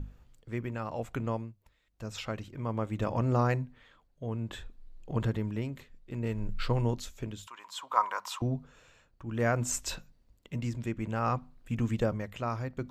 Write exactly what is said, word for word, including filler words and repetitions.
Webinar aufgenommen. Das schalte ich immer mal wieder online und unter dem Link in den Shownotes findest du den Zugang dazu. Du lernst in diesem Webinar, wie du wieder mehr Klarheit bekommst.